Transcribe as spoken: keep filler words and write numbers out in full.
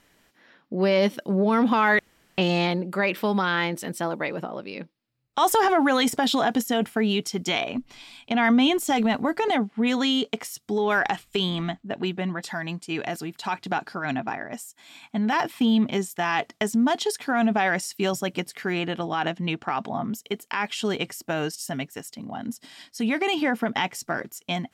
with warm heart and grateful minds and celebrate with all of you. Also have a really special episode for you today. In our main segment, we're going to really explore a theme that we've been returning to as we've talked about coronavirus. And that theme is that as much as coronavirus feels like it's created a lot of new problems, it's actually exposed some existing ones. So you're going to hear from experts in